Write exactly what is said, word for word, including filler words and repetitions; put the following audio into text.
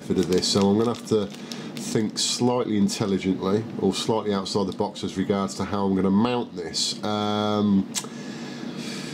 of this, so I'm going to have to think slightly intelligently or slightly outside the box as regards to how I'm going to mount this. Um,